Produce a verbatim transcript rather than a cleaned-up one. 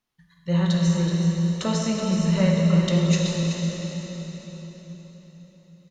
the hatter said, tossing his head contemptuously.